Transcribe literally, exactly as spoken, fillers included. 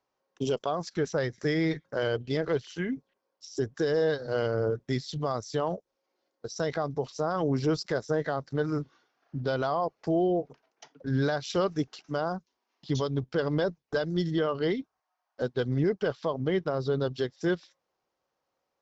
Je pense que ça a été euh, bien reçu. C'était euh, des subventions de cinquante pour cent ou jusqu'à cinquante mille dollars pour l'achat d'équipements qui va nous permettre d'améliorer, euh, de mieux performer dans un objectif